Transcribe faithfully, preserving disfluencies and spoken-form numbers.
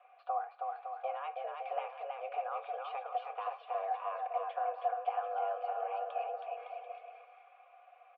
store. In iTunes Connect, you can also check the stats for your app in terms of downloads and rankings.